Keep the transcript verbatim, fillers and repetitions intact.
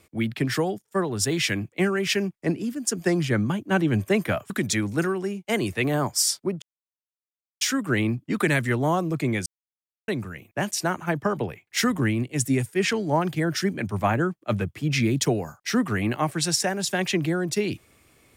weed control, fertilization, aeration, and even some things you might not even think of. You can do literally anything else. With TruGreen, you can have your lawn looking as green. That's not hyperbole. TruGreen is the official lawn care treatment provider of the P G A Tour. TruGreen offers a satisfaction guarantee.